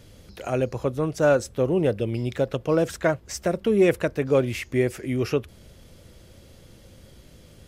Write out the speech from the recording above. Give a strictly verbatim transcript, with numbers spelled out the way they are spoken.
Ale pochodząca z Torunia Dominika Topolewska startuje w kategorii śpiew już od